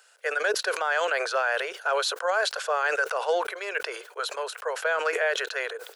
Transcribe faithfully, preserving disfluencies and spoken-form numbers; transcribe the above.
In the midst of my own anxiety, I was surprised to find that the whole community was most profoundly agitated.